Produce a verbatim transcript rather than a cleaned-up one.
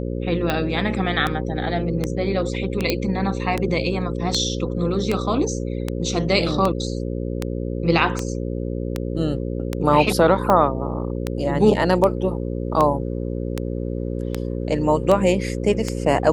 حلو قوي. انا كمان عامه، انا بالنسبه لي لو صحيت ولقيت ان انا في حياه بدائيه ما فيهاش تكنولوجيا خالص مش هتضايق مم. خالص، بالعكس. مم. ما هو بحب بصراحة وجود. يعني أنا برضو اه الموضوع هيختلف